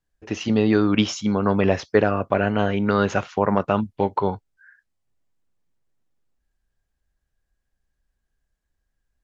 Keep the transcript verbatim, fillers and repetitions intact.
Este sí me dio durísimo, no me la esperaba para nada y no de esa forma tampoco.